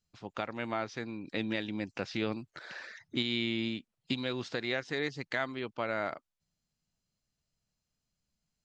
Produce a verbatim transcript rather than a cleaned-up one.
enfocarme más en, en mi alimentación y, y me gustaría hacer ese cambio para